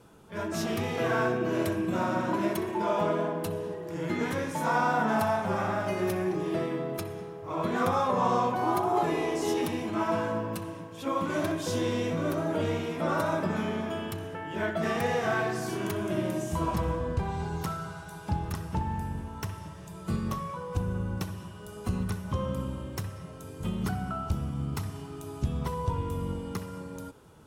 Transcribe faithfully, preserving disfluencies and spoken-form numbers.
변치 않는다는 걸 그를 사랑하는 일 어려워 보이지만 조금씩 우리 맘을 열 때 알 수 있어.